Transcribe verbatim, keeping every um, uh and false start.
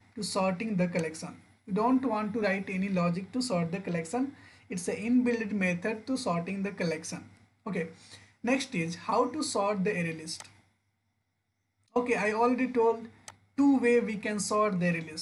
to sorting the collection. You don't want to write any logic to sort the collection. It's an inbuilt method to sorting the collection. Okay, next is how to sort the array list. Okay, I already told two way we can sort the array list.